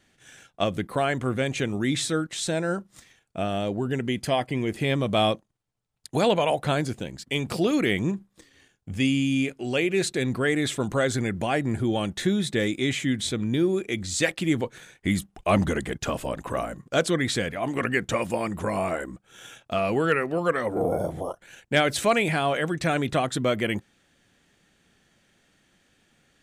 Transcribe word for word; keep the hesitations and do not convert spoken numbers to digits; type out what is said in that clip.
of the Crime Prevention Research Center. Uh, we're going to be talking with him about, well, about all kinds of things, including the latest and greatest from President Biden, who on Tuesday issued some new executive. He's, I'm going to get tough on crime. That's what he said. I'm going to get tough on crime. Uh, we're going to, we're going to. Now, it's funny how every time he talks about getting